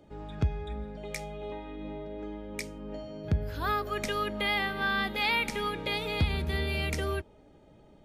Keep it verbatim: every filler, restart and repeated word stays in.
ख्वाब टूटे वादे टूटे